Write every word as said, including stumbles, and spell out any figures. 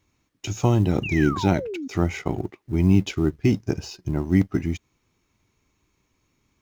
To find out the exact threshold, we need to repeat this in a reproducible